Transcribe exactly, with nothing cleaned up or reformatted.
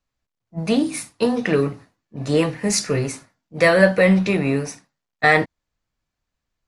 These include game histories, developer interviews, and